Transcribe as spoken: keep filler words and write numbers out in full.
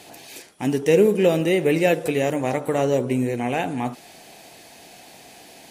அந்த தெருவுக்குள்ள வந்து வெளியாட்கள் யாரும் வரக்கூடாது அப்படிங்கிறதுனால